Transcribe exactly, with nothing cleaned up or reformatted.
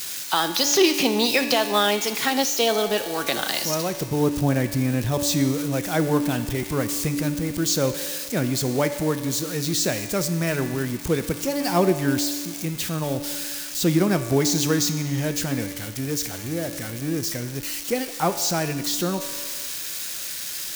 Um, just so you can meet your deadlines and kind of stay a little bit organized. Well, I like the bullet point idea, and it helps you, like I work on paper, I think on paper, so, you know, use a whiteboard, use, as you say, it doesn't matter where you put it, but get it out of your internal, so you don't have voices racing in your head trying to, gotta do this, gotta do that, gotta do this, gotta do this. Get it outside and external.